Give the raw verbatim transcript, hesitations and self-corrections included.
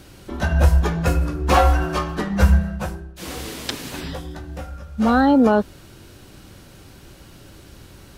My luck.